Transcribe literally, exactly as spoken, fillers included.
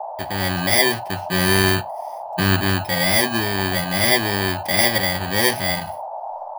animales que son caballos, ganados, cabras, ovejas.